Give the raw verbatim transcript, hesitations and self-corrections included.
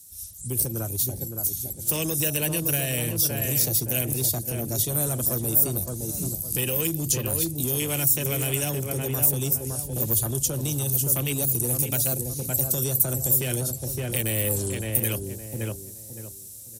Virgen de la Risa. Todos los días del año traen sonrisas y traen risas, que en ocasiones es la mejor medicina. Pero hoy mucho más. Y hoy van a hacer la Navidad un poco más feliz, bueno, pues a muchos niños y a sus familias que tienen que pasar estos días tan especiales en el, en el, en el